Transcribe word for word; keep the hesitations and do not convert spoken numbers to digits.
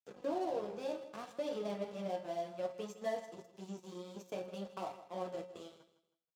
No, then after eleven eleven, your business is busy sending out all the thing.